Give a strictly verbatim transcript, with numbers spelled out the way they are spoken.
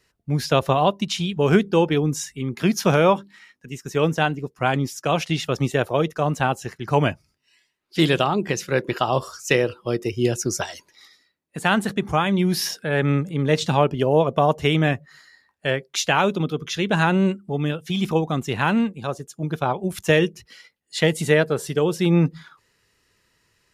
Mustafa Atici, der heute hier bei uns im Kreuzverhör, der Diskussionssendung auf Prime News zu Gast ist, was mich sehr freut. Ganz herzlich willkommen. Vielen Dank, es freut mich auch sehr, heute hier zu sein. Es haben sich bei Prime News ähm, im letzten halben Jahr ein paar Themen äh, gestaut, wo wir darüber geschrieben haben, wo wir viele Fragen an Sie haben. Ich habe es jetzt ungefähr aufgezählt. Ich schätze sehr, dass Sie da sind.